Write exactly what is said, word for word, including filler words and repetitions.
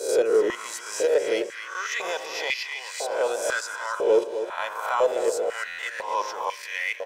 I found this morning in the culture of today.